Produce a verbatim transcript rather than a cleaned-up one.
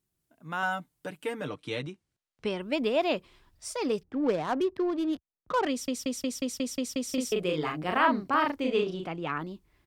Ma perché me lo chiedi? Per vedere se le tue abitudini corrispondono della gran parte degli italiani.